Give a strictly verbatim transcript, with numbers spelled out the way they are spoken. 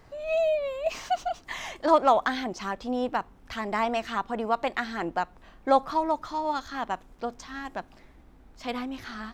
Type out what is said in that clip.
เราเราอาหารเช้าที่นี่แบบทานได้ไหมคะพอดีว่าเป็นอาหารแบบโลคอลโลคอลอะค่ะแบบรสชาติแบบใช้ได้ไหมคะ